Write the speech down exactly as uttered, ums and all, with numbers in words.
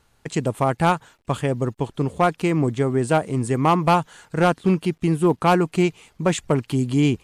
چې د فاټا په خیبر پښتونخوا کې مجوزه انضمام به راتلونکي پنځو کالو کې بشپړ کیږي.